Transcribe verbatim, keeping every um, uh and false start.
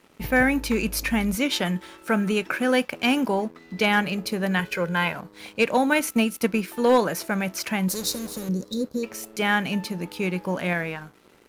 referring to its transition from the acrylic angle down into the natural nail. It almost needs to be flawless from its transition from the apex down into the cuticle area.